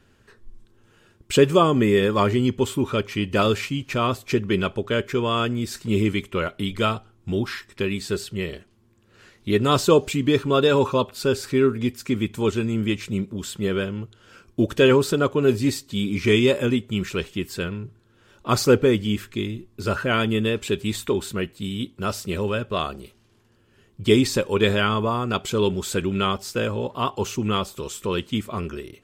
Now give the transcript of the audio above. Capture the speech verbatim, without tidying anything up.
Před vámi je, vážení posluchači, další část četby na pokračování z knihy Viktora Huga Muž, který se směje. Jedná se o příběh mladého chlapce s chirurgicky vytvořeným věčným úsměvem, u kterého se nakonec zjistí, že je elitním šlechticem, a slepé dívky, zachráněné před jistou smrtí na sněhové pláni. Děj se odehrává na přelomu sedmnáctého a osmnáctého století v Anglii.